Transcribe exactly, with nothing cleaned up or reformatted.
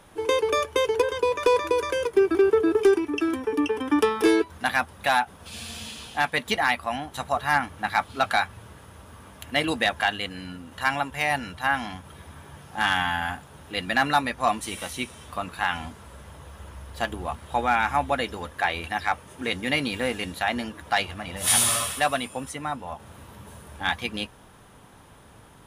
นะครับก็เป็นคิดอายของเฉพาะทางนะครับแล้วก็ในรูปแบบการเล่นทางลำแพนทางอ่าเล่นไปน้ำลำไปพร้อมสีกระชิกค่อนข้างสะดวกเพราะว่าเฮาบ่ได้โดดไกลนะครับเล่นอยู่ในนี่เลยเล่นสายหนึ่งไต่ขึ้นมานี่เลยครับแล้ววันนี้ผมสิมาบอกอ่าเทคนิค